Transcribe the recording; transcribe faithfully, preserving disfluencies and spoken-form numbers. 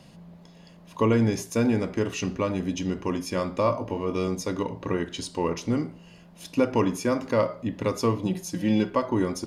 W kolejnej scenie na pierwszym planie widzimy policjanta opowiadającego o projekcie społecznym. W tle policjantka i pracownik cywilny pakujący